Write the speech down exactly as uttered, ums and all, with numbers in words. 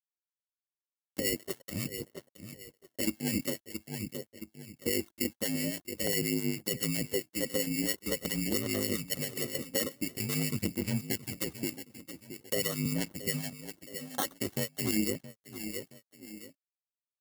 El punto, el punto, el punto es que tenía el documento, lo aprendió, lo aprendió de la internet de sector y simplemente se puso un poquito cool. Pero no tiene acceso fluido, fluido, fluido.